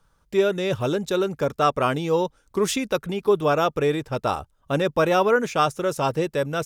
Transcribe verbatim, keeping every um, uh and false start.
અને હલનચલન કરતા પ્રાણીઓ કૃષિ તકનીકો દ્વારા પ્રેરિત હતા અને પર્યાવરણશાસ્ત્ર સાથે તેમના